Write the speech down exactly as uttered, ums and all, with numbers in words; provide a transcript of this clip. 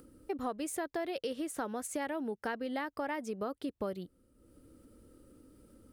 ଭବିଷ୍ୟତରେ ଏହି ସମସ୍ୟାର ମୁକାବିଲା କରାଯିବ କିପରି?